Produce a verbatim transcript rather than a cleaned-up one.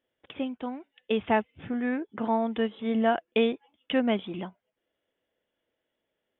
Lexington et sa plus grande ville est que ma ville.